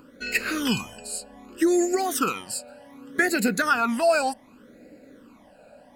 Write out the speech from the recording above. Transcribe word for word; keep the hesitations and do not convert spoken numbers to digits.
Cowards! You rotters! Better to die a loyal...